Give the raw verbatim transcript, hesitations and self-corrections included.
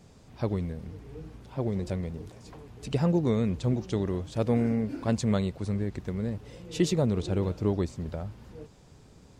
하고 있는 하고 있는 장면입니다. 지금. 특히 한국은 전국적으로 자동 관측망이 구성되어 있기 때문에 실시간으로 자료가 들어오고 있습니다.